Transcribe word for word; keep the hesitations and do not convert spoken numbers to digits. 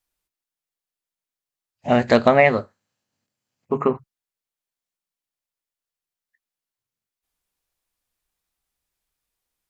Ờ, tớ có nghe rồi. Cuckoo.